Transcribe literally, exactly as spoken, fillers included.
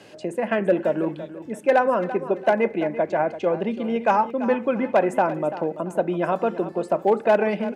अच्छे से हैंडल कर लोगी। इसके अलावा अंकित गुप्ता ने प्रियंका चाहत चौधरी के लिए कहा, तुम बिल्कुल भी परेशान मत हो, हम सभी यहाँ पर तुमको सपोर्ट कर रहे हैं।